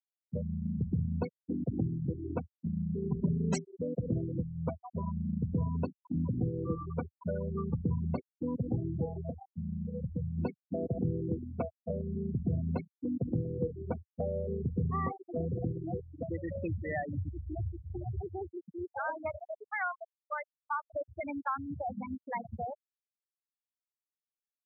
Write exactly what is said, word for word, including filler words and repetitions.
Events like this.